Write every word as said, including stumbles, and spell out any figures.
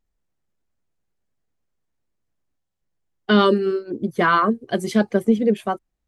Ähm, ja, also ich habe das nicht mit dem Schwarz.